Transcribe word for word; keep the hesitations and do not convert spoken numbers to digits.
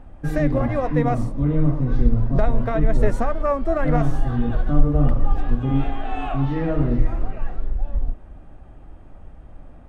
成功に終わっています。ダウン変わりましてサードダウンとなります。サードダウン残りにじゅうヤードです。